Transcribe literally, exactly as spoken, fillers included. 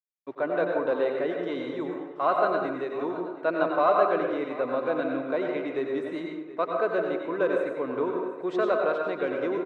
ಕಂಡ ಕೂಡಲೇ ಕೈಕೇಯಿಯು ಆಸನದಿಂದೆದ್ದು ತನ್ನ ಪಾದಗಳಿಗೇರಿದ ಮಗನನ್ನು ಕೈ ಹಿಡಿದೆಬ್ಬಿಸಿ ಪಕ್ಕದಲ್ಲಿ ಕುಳ್ಳರಿಸಿಕೊಂಡು ಕುಶಲ ಪ್ರಶ್ನೆಗಳಿಗೆ